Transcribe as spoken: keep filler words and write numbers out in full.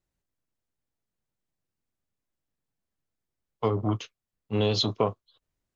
Voll gut. Nee, super.